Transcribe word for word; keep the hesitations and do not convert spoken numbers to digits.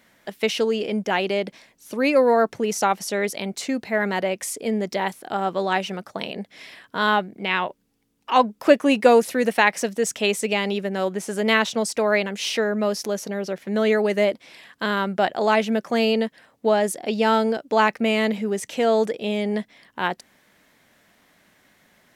officially indicted three Aurora police officers and two paramedics in the death of Elijah McClain. Um, now, I'll quickly go through the facts of this case again, even though this is a national story and I'm sure most listeners are familiar with it. Um, but Elijah McClain was a young black man who was killed in uh,